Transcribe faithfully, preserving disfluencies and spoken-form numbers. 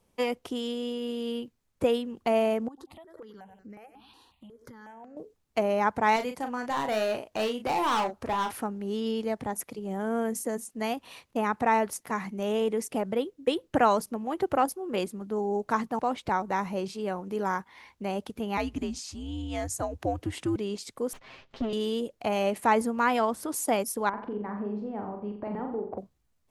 é que tem é muito tranquila, né? Então, é, a praia de Tamandaré é ideal para a família, para as crianças, né? Tem a Praia dos Carneiros, que é bem, bem próximo, muito próximo mesmo do cartão postal da região de lá, né? Que tem a igrejinha, são pontos turísticos que é, faz o maior sucesso aqui na região de Pernambuco.